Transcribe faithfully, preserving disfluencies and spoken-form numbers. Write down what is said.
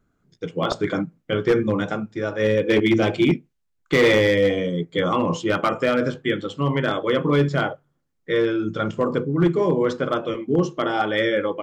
Dices, guau, estoy can- perdiendo una cantidad de, de vida aquí que, que, vamos, y aparte a veces piensas, no, mira, voy a aprovechar el transporte público o este rato en bus para leer o